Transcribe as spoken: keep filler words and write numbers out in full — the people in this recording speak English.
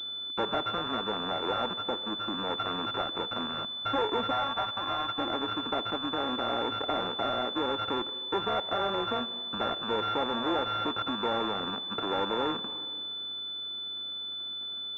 But that's something I've done right. I'd expect you to see more from these capital coming in. So is that, and overseas about seven billion dollars of uh, real estate, is that all in Asia? But the seven, we have sixty billion globally.